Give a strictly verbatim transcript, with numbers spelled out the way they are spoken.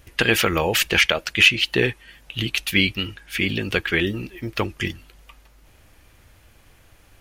Der weitere Verlauf der Stadtgeschichte liegt wegen fehlender Quellen im Dunkeln.